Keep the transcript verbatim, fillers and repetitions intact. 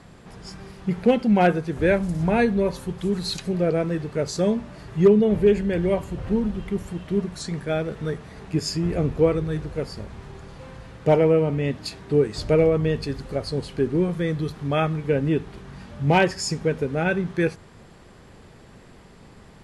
E quanto mais a tivermos, mais nosso futuro se fundará na educação, e eu não vejo melhor futuro do que o futuro que se, encara na, que se ancora na educação. Paralelamente, dois. Paralelamente à educação superior vem a indústria do mármore e granito, mais que cinquentenária em